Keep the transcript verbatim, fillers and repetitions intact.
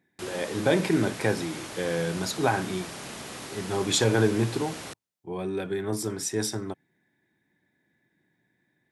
البنك المركزي آه، مسؤول عن ايه؟ ان هو بيشغل المترو ولا بينظم السياسة